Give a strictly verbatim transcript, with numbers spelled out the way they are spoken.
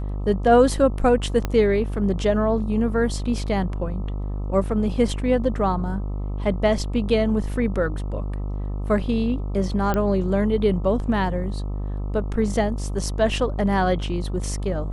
that those who approach the theory from the general university standpoint, or from the history of the drama, had best begin with Freeburg's book, for he is not only learned in both matters, but presents the special analogies with skill.